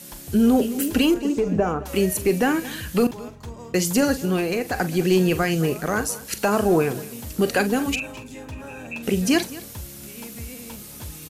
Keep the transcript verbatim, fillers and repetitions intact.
Ну, в принципе, да, в принципе, да, вы можете это сделать, но это объявление войны. Раз. Второе. Вот когда мужчина придерживается,